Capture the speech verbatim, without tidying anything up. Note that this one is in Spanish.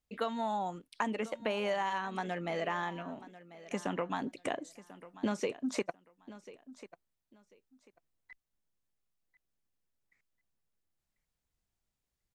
como Andrés Cepeda, Manuel Medrano, que son románticas. No sé, sí, no sé, sí, no sé, sí.